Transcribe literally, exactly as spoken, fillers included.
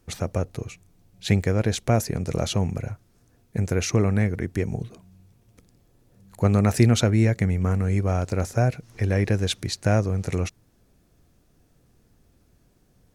los zapatos, sin quedar espacio entre la sombra, entre suelo negro y pie mudo. Cuando nací no sabía que mi mano iba a trazar el aire despistado entre los